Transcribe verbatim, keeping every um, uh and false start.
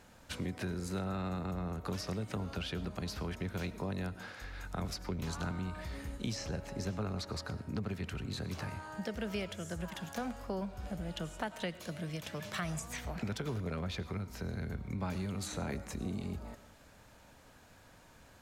Schmidt za konsoletą też się do Państwa uśmiecha i kłania, a wspólnie z nami Islet, Izabela Laskowska. Dobry wieczór, Iza, witaj. Dobry wieczór, dobry wieczór Tomku, dobry wieczór Patryk, dobry wieczór Państwu. Dlaczego wybrałaś akurat By Your Side i